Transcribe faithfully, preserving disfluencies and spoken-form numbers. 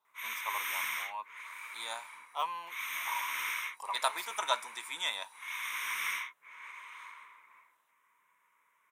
installer gamut. Iya. Um, kurang. Ya, tapi itu tergantung T V-nya ya.